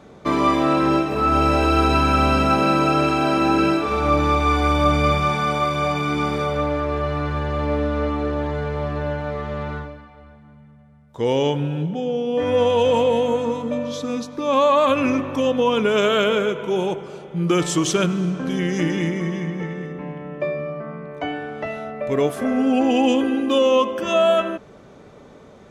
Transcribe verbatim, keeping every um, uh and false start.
Con vos es tal como el eco de su sentir, profundo canto.